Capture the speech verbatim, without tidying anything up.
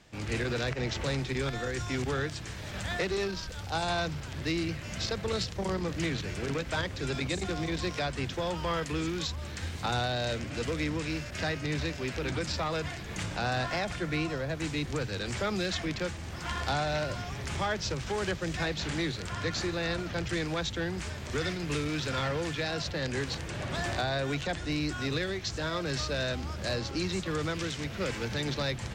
Peter, that I can explain to you in a very few words. It is uh, the simplest form of music. We went back to the beginning of music, got the twelve-bar blues, uh, the boogie-woogie type music. We put a good solid uh, afterbeat or a heavy beat with it. And from this, we took uh, parts of four different types of music: Dixieland, country and western, rhythm and blues, and our old jazz standards. Uh, we kept the, the lyrics down as, uh, as easy to remember as we could, with things like